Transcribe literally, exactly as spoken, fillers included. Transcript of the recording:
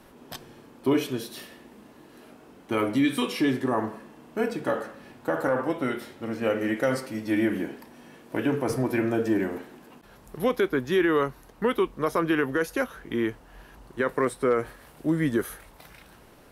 Точность. Так, девятьсот шесть грамм. Знаете, как, как работают, друзья, американские деревья. Пойдем посмотрим на дерево. Вот это дерево. Мы тут, на самом деле, в гостях. И я просто, увидев